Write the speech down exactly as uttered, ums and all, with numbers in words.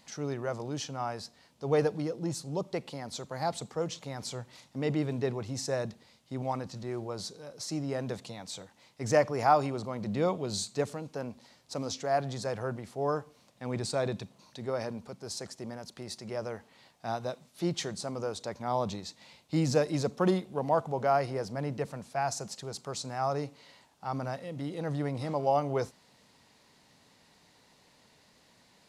truly revolutionize the way that we at least looked at cancer, perhaps approached cancer, and maybe even did what he said he wanted to do, was uh, see the end of cancer. Exactly how he was going to do it was different than some of the strategies I'd heard before, and we decided to, to go ahead and put this sixty minutes piece together uh, that featured some of those technologies. He's a, he's a pretty remarkable guy. He has many different facets to his personality. I'm going to be interviewing him along with